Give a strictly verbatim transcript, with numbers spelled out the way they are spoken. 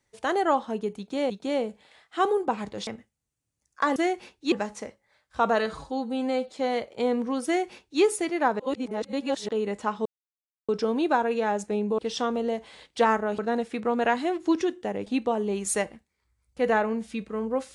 گرفتن راه‌های دیگه دیگه همون برداشتمه. البته خبر خوب اینه که امروزه یه سری روش دیگه غیر تهاجمی برای از بین بردن که شامل جراحی کردن فیبروم رحم وجود داره که با لیزر که در اون فیبروم رو